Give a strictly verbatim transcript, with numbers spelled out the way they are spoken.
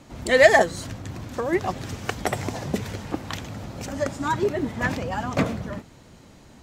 It is. For real. Because it's not even heavy. I don't think you're...